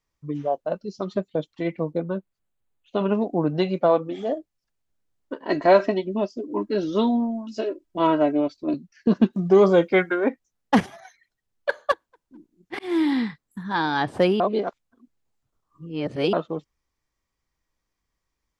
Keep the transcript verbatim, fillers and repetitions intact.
मिल जाता है, तो इस सबसे फ्रस्ट्रेट होकर मैं तो मेरे को उड़ने की पावर मिल जाए, मैं घर से निकलूँ उससे उड़ के जूम से वहां जाके बस तुरंत दो सेकंड में। हाँ सही। अब ये ये सही। आप सोच